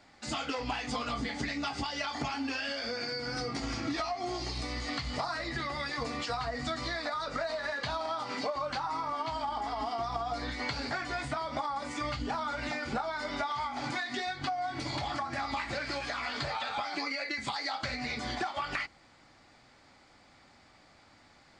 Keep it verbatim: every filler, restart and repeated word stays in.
So do my son of a fling a fire upon them. Yo, why do you try to kill your brother? Oh Lord, it is a mass you can't live longer. Make it burn. One of them must do can't make it when you hear the fire burning. That one